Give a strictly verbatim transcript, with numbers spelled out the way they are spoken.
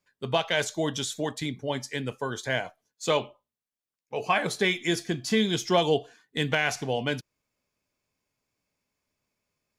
The Buckeyes scored just fourteen points in the first half. So Ohio State is continuing to struggle in basketball. Men's